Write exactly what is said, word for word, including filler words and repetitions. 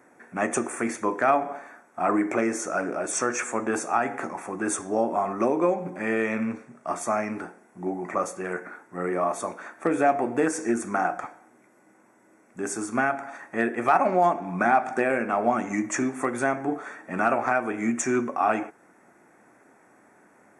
And I took Facebook out. I replaced, I, I searched for this icon, for this wall on logo, and assigned Google Plus there. Very awesome. For example, this is map. This is map. And if I don't want map there and I want YouTube, for example, and I don't have a YouTube icon,